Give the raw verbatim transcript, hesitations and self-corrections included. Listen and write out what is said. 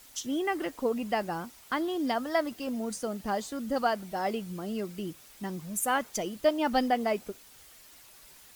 ಶ್ರೀನಗರಕ್ ಹೋಗಿದ್ದಾಗ ಅಲ್ಲಿ ಲವಲವಿಕೆ ಮೂಡ್ಸೋಂಥ ಶುದ್ಧವಾದ್ ಗಾಳಿಗ್ ಮೈಯೊಡ್ಡಿ ನಂಗ್ ಹೊಸ ಚೈತನ್ಯ ಬಂದಂಗಾಯ್ತು.